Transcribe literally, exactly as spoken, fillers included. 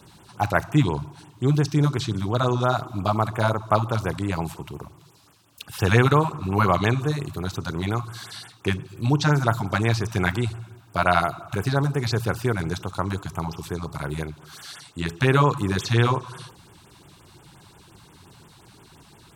atractivo y un destino que, sin lugar a duda, va a marcar pautas de aquí a un futuro. Celebro nuevamente, y con esto termino, que muchas de las compañías estén aquí para precisamente que se cercioren de estos cambios que estamos sufriendo para bien. Y espero y deseo